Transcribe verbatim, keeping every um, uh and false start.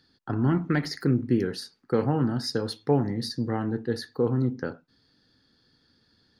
Among Mexican beers, Corona sells ponies branded as Coronita.